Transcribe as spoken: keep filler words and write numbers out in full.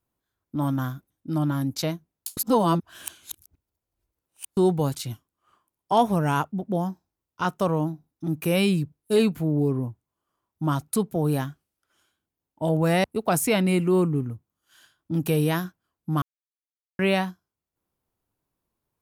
nọ na nọ na nche. So um otu ụbọchị ọ hụrụ akpụkpọ atụrụ nke eyipụworo ma tụpụ ya, o wee ịkwasị ya n'elu olulu nke ya ma rịa